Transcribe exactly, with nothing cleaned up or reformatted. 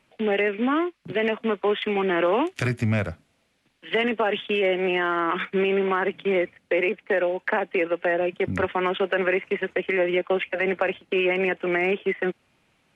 Έχουμε ρεύμα, δεν έχουμε πόσιμο νερό. Τρίτη μέρα. Δεν υπάρχει έννοια mini market, περίπτερο, κάτι εδώ πέρα και ναι. προφανώς όταν βρίσκεσαι στα χίλια διακόσια δεν υπάρχει και η έννοια του να έχεις